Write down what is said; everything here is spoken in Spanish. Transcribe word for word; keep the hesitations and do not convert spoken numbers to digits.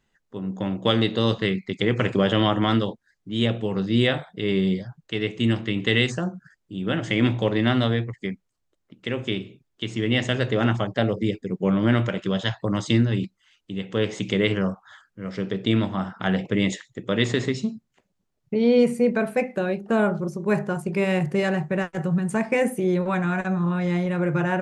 con, con cuál de todos te, te querés para que vayamos armando día por día eh, qué destinos te interesan. Y bueno, seguimos coordinando a ver, porque creo que, que si venías a Salta te van a faltar los días, pero por lo menos para que vayas conociendo y, y después si querés lo, lo repetimos a, a la experiencia. ¿Te parece, Ceci? Sí, sí, perfecto, Víctor, por supuesto. Así que estoy a la espera de tus mensajes y bueno, ahora me voy a ir a preparar